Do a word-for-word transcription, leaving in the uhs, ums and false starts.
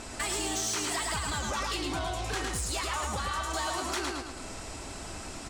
I hear the shoes, I got my rock and roll boots. Yeah, wild flower group.